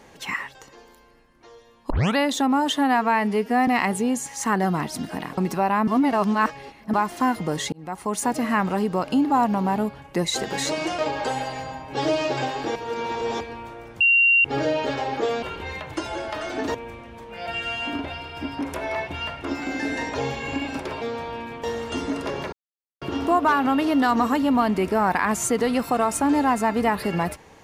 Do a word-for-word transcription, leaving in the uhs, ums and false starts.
کرد. به شما شنوندگان عزیز سلام عرض می کنم. امیدوارم با ماه موفق باشین و فرصت همراهی با این برنامه رو داشته باشین. با برنامه نامه‌های ماندگار از صدای خراسان رضوی در خدمت